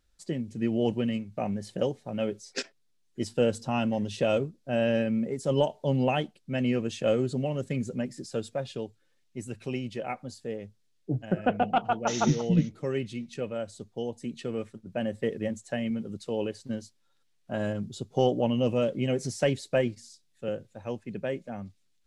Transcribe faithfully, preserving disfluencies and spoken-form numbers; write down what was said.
to the award-winning Ban This Filth. I know it's his first time on the show. Um, it's a lot unlike many other shows, and one of the things that makes it so special is the collegiate atmosphere, um, the way we all encourage each other, support each other for the benefit of the entertainment of the tour listeners, um, support one another. You know, it's a safe space for, for healthy debate, Dan.